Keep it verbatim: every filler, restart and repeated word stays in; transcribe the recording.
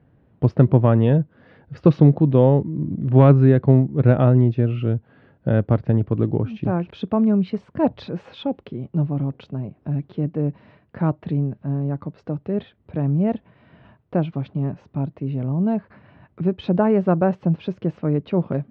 postępowanie w stosunku do władzy, jaką realnie dzierży Partia Niepodległości. Tak, przypomniał mi się sketch z szopki noworocznej, kiedy Katrin Jakobsdottir, premier, też właśnie z Partii Zielonych, wyprzedaje za bezcen wszystkie swoje ciuchy